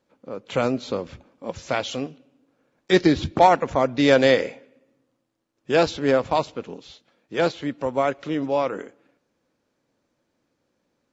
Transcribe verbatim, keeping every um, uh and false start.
uh, trends of, of fashion. It is part of our D N A. Yes, we have hospitals. Yes, we provide clean water.